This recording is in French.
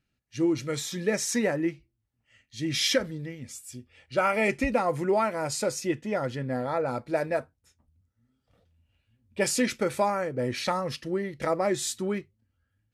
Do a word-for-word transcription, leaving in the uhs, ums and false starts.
Je, je me suis laissé aller. J'ai cheminé, c'ti. J'ai arrêté d'en vouloir en société en général, en planète. Qu'est-ce que je peux faire? Ben, change-toi, travaille sur toi.